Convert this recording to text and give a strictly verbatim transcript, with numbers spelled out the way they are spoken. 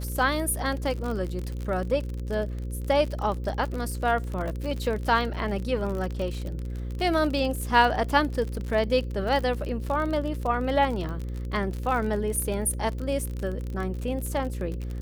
science and technology to predict the state of the atmosphere for a future time and a given location. Human beings have attempted to predict the weather informally for millennia, and formally since at least the nineteenth century.